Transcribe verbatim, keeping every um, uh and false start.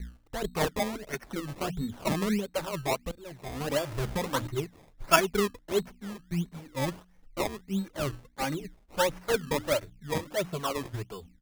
तर कॅटॅयन एक्सचेंजसाठी सामान्यतः वापरल्या जाणाऱ्या बफरमध्ये citrate H E P E F, M E F आणि फॉस्फेट बफर यांचा समावेश होतो.